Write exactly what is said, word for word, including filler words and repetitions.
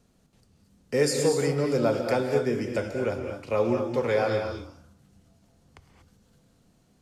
Es sobrino del alcalde de Vitacura, Raúl Torrealba.